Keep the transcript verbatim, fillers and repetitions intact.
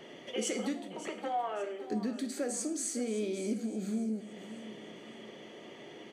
Et c'est de, de, de toute façon, c'est vous. vous